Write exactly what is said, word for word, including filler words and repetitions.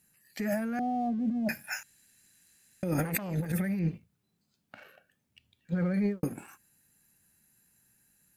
Jalan udah. Oh, lagi, masuk lagi. Masuk lagi yuk.